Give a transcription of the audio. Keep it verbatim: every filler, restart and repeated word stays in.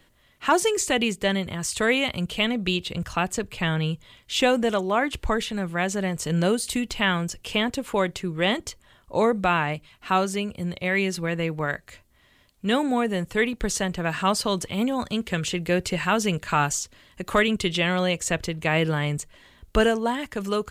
Housing studies done in Astoria and Cannon Beach in Clatsop County showed that a large portion of residents in those two towns can't afford to rent or buy housing in the areas where they work. No more than thirty percent of a household's annual income should go to housing costs, according to generally accepted guidelines, but a lack of local